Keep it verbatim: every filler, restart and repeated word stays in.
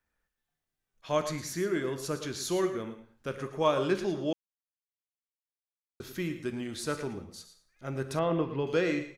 Hearty cereals such as sorghum that require little water to feed the new settlements, and the town of Lobey